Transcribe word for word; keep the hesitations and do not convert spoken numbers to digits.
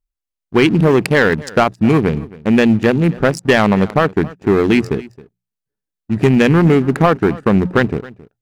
Wait until the carriage stops moving, and then gently press down on the cartridge to release it. You can then remove the cartridge from the printer.